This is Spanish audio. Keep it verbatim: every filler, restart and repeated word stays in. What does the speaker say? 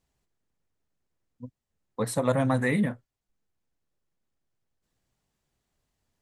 ¿Puedes hablarme más de ella?